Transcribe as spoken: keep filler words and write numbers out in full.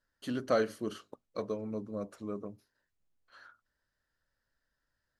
Kili Tayfur. Adamın adını hatırladım.